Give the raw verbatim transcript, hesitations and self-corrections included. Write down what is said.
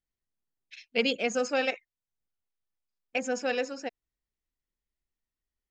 Vení, eso suele, eso suele suceder.